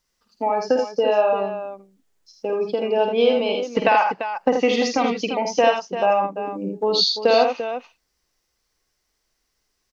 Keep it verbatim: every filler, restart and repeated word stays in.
Ouais, ça, c'était euh, c'était le week-end dernier, mais c'était pas. Enfin, c'est juste un petit concert, c'est pas un- une grosse stuff.